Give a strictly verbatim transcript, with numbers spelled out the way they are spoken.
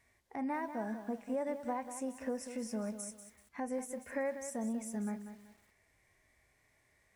Anapa, like the other Black Sea coast resorts, has a superb sunny summer